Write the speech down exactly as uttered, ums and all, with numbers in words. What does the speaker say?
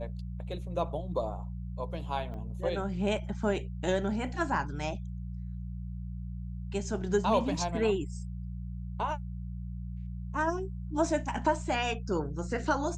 aquele filme da bomba, Oppenheimer, não foi? Ano re... Foi ano retrasado, né? Que é sobre Ah, Oppenheimer não. dois mil e vinte e três. Ah, Ah, você tá, tá certo. Você falou